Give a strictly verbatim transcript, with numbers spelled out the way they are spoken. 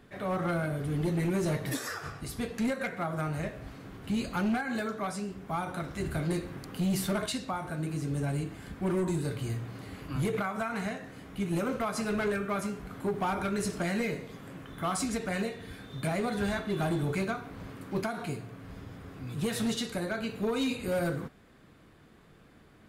और जो Indian railways act है इस पर क्लियर कट प्रावधान है कि अनमैन्ड लेवल क्रॉसिंग पार करते करने की सुरक्षित पार करने की जिम्मेदारी वो रोड यूज़र की है। ये प्रावधान है कि level crossing unmanned level crossing को पार करने से पहले क्रॉसिंग से पहले ड्राइवर जो है अपनी गाड़ी रोकेगा, उतर के ये सुनिश्चित करेगा कि कोई